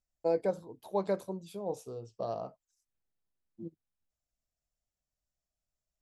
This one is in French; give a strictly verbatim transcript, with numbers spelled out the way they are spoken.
trois quatre ans de différence, euh, c'est pas.